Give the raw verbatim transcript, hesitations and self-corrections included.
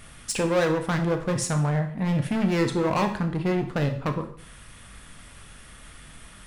Mister Roy will find you a place somewhere, and in a few years we will all come to hear you play in public.